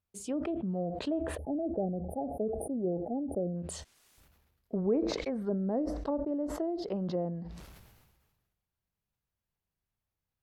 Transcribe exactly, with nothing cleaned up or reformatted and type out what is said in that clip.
you'll get more clicks and organic traffic to your content. Which is the most popular search engine?